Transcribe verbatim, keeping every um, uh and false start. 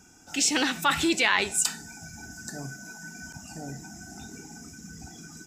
কিষানা পাখিটা আইছে।